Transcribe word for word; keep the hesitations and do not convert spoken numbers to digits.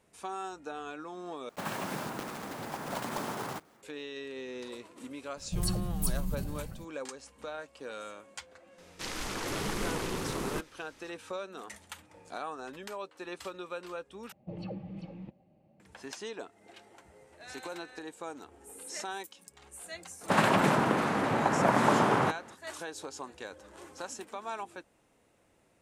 Fin d'un long... Euh, fait l'immigration, Air Vanuatu, la Westpac. Euh, on a même pris un téléphone. Alors on a un numéro de téléphone au Vanuatu. Cécile, c'est quoi notre téléphone? cinq soixante-quatre treize soixante-quatre. Ça c'est pas mal en fait.